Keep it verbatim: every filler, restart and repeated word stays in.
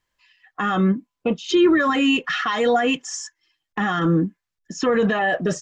Um, but she really highlights um, sort of the, the